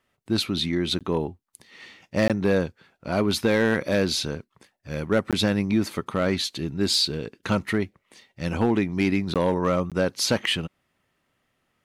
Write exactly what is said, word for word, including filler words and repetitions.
This was years ago. And uh, I was there as uh, uh, representing Youth for Christ in this uh, country and holding meetings all around that section